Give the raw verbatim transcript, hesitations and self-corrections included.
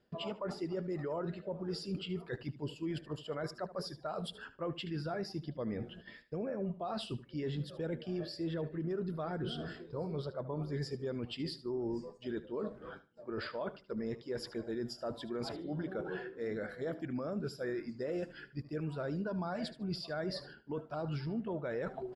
tinha parceria melhor do que com a Polícia Científica, que possui os profissionais capacitados para utilizar esse equipamento. Então é um passo que a gente espera que seja o primeiro de vários. Então nós acabamos de receber a notícia do diretor do Grochoc, também aqui a Secretaria de Estado de Segurança Pública, é, reafirmando essa ideia de termos ainda mais policiais lotados junto ao GAECO,